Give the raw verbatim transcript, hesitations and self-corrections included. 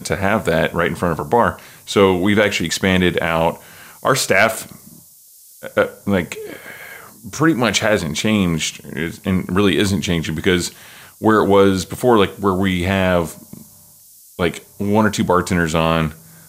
to have that right in front of our bar. So we've actually expanded out. Our staff, uh, like, pretty much hasn't changed and really isn't changing, because where it was before, like where we have like one or two bartenders on